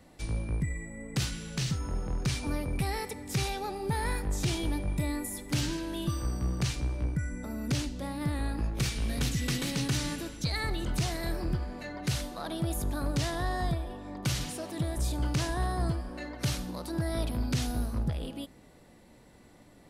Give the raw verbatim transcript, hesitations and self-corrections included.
모두 내려놔 baby